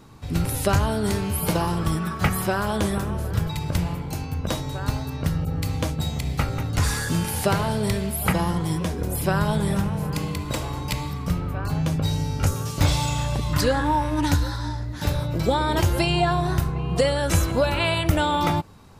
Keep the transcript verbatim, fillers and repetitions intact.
I'm falling, falling, falling. I'm falling, falling, falling. I don't wanna feel this way, no.